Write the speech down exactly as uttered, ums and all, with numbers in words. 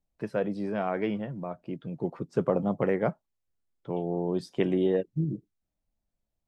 इतनी सारी चीजें आ गई हैं, बाकी तुमको खुद से पढ़ना पड़ेगा। तो इसके लिए